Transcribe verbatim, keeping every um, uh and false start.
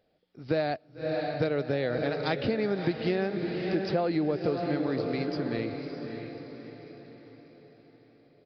that that are there, and I can't even begin to tell you what those memories mean to me.